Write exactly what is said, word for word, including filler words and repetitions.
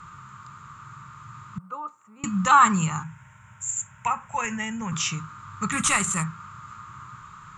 До свидания. Спокойной ночи. Выключайся.